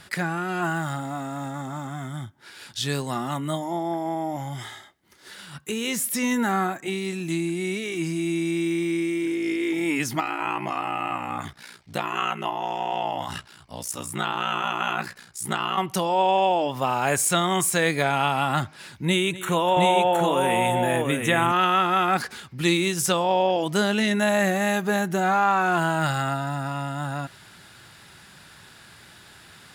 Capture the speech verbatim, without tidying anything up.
така желано, истина или измама, дано осъзнах, знам това е сън сега, никой, никой не видях, близо дали не е беда.